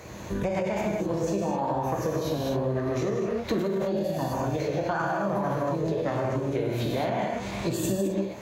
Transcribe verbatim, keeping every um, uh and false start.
L'attaque aussi dans sa solution de jeu, toujours très distance. C'est-à-dire qu'auparavant, on a un produit qui est un produit fidèle, ici,